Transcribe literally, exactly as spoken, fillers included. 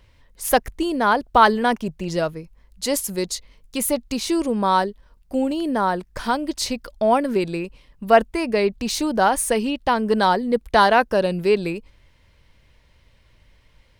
ਸਖ਼ਤੀ ਨਾਲ ਪਾਲਣਾ ਕੀਤੀ ਜਾਵੇ, ਜਿਸ ਵਿੱਚ ਕਿਸੇ ਟਿਸ਼ੂ ਰੁਮਾਲ ਕੂਹਣੀ ਨਾਲ ਖੰਘ ਛਿੱਕ ਆਉਣ ਵੇਲੇ ਵਰਤੇ ਗਏ ਟਿਸ਼ੂ ਦਾ ਸਹੀ ਢੰਗ ਨਾਲ ਨਿਪਟਾਰਾ ਕਰਨ ਵੇਲੇ